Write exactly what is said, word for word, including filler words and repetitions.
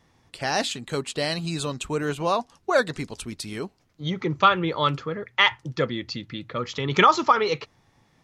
Cash and Coach Dan, he's on Twitter as well. Where can people tweet to you? You can find me on Twitter at W T P Coach Dan. You can also find me at